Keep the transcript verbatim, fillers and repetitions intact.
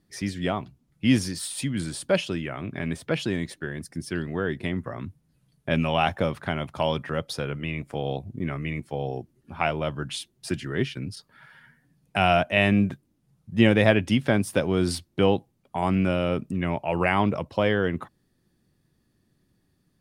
He's young. He's he was especially young and especially inexperienced considering where he came from and the lack of kind of college reps at a meaningful, you know, meaningful high leverage situations. Uh, and, you know, they had a defense that was built on the, you know, around a player and